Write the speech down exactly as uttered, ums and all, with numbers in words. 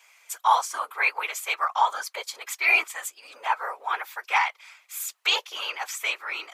It's also a great way to savor all those bitchin' experiences you never want to forget. Speaking of savoring